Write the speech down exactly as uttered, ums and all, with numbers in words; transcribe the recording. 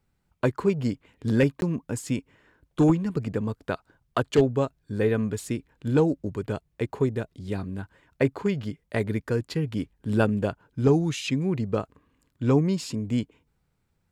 ꯑꯩꯈꯣꯏꯒꯤ ꯂꯩꯇꯨꯝ ꯑꯁꯤ ꯇꯣꯏꯅꯕꯒꯤꯗꯃꯛꯇ ꯑꯆꯧꯕ ꯂꯩꯔꯝꯕꯁꯤ ꯂꯧ ꯎꯕꯗ ꯑꯩꯈꯣꯏꯗ ꯌꯥꯝꯅ ꯑꯩꯈꯣꯏꯒꯤ ꯑꯦꯒ꯭ꯔꯤꯀꯜꯆꯔꯒꯤ ꯂꯝꯗ ꯂꯧꯎ ꯁꯤꯡꯎꯔꯤꯕ ꯂꯧꯃꯤꯁꯤꯡꯗꯤ